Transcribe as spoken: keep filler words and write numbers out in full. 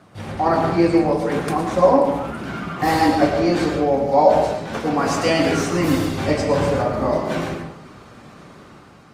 on a Gears of War three console and a Gears of War Vault for my standard slim Xbox that I've got.